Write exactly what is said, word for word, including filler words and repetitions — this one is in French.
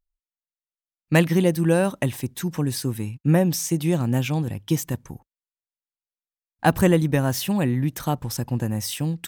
Malgré la douleur, elle fait tout pour le sauver, même séduire un agent de la Gestapo. Après la libération, elle luttera pour sa condamnation,